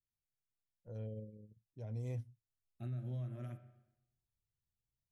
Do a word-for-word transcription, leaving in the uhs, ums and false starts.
آه يعني ايه؟ انا هو انا بلعب.